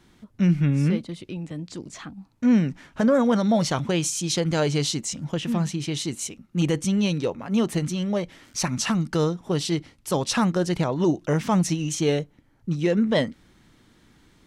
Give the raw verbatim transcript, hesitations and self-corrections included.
嗯哼，所以就去应征驻唱。嗯，很多人为了梦想会牺牲掉一些事情，或是放弃一些事情。嗯、你的经验有吗？你有曾经因为想唱歌，或者是走唱歌这条路而放弃一些你原本